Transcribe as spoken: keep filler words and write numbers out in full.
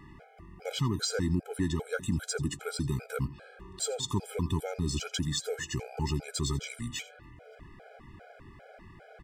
Marszałek Sejmu powiedział, jakim chce być prezydentem, co skonfrontowane z rzeczywistością może nieco zadziwić.